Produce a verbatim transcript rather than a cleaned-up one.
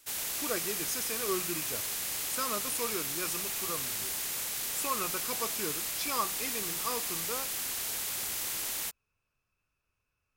Kura gelirse seni öldüreceğim. Sana da soruyorum yazımı kura mı diyor. Sonra da kapatıyorum. Şu an elimin altında